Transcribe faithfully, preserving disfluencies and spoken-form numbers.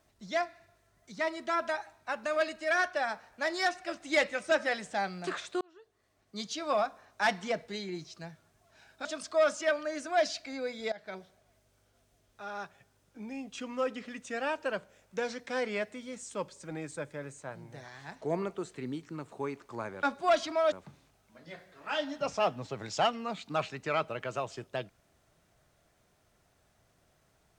Я, я недавно одного литератора на Невском встретил, Софья Александровна. Так что же? Ничего, одет прилично. В общем, скоро сел на извозчика и уехал. А нынче у многих литераторов даже кареты есть собственные, Софья Александровна. Да. В комнату стремительно входит Клавер. А впрочем, он... Мне крайне досадно, Софья Александровна, что наш литератор оказался так...